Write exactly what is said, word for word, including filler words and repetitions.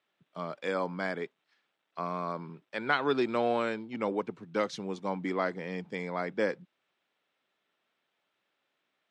uh, Illmatic, um, and not really knowing, you know, what the production was going to be like or anything like that.